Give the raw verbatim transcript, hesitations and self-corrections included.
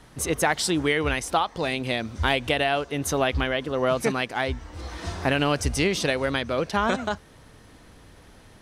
It's, it's actually weird when I stop playing him. I get out into like my regular worlds and like I, I don't know what to do. Should I wear my bow tie?